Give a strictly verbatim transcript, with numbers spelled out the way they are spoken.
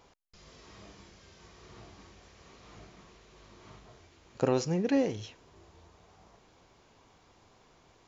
грозный грей